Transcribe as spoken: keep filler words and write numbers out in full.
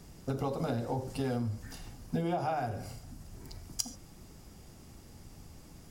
att prata med dig och eh, nu är jag här.